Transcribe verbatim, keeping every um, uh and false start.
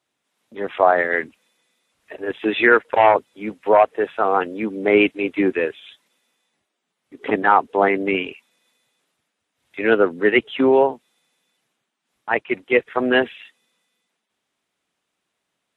you're fired, and this is your fault. You brought this on. You made me do this. You cannot blame me. Do you know the ridicule I could get from this?